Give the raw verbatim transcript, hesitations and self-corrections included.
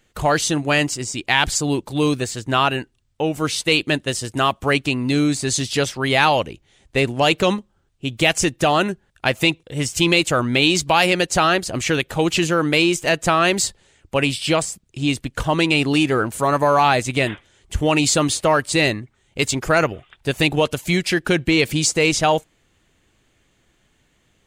Carson Wentz is the absolute glue. This is not an overstatement. This is not breaking news. This is just reality. They like him. He gets it done. I think his teammates are amazed by him at times. I'm sure the coaches are amazed at times, but he's just, he is becoming a leader in front of our eyes. Again, twenty-some starts in. It's incredible to think what the future could be if he stays healthy.